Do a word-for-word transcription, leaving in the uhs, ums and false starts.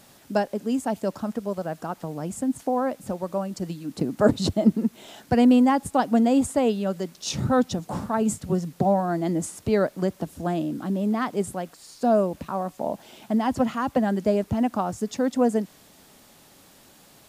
But at least I feel comfortable that I've got the license for it, so we're going to the YouTube version. But I mean, that's like when they say, you know, the church of Christ was born and the Spirit lit the flame. I mean, that is like so powerful. And that's what happened on the day of Pentecost. The church wasn't